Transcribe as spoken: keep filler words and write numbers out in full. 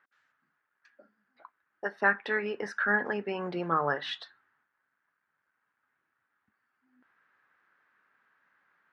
The factory is currently being demolished.